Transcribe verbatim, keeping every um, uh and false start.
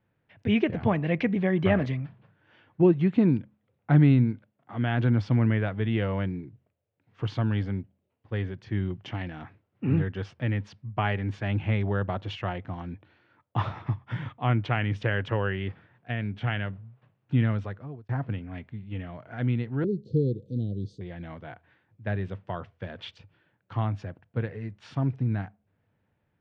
But you get yeah. the point that it could be very damaging. Right. Well, you can, I mean, imagine if someone made that video and for some reason plays it to China. Mm-hmm. And they're just, and it's Biden saying, hey, we're about to strike on, on Chinese territory, and China, you know, is like, oh, what's happening? Like, you know, I mean, it really could, and obviously I know that that is a far-fetched concept, but it's something that